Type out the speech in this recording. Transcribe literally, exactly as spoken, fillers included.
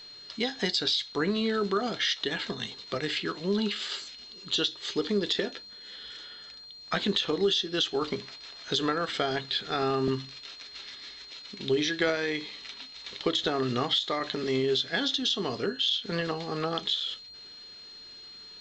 Yeah, it's a springier brush, definitely. But if you're only f just flipping the tip, I can totally see this working. As a matter of fact, um, Leisure Guy puts down enough stock in these, as do some others. And you know, I'm not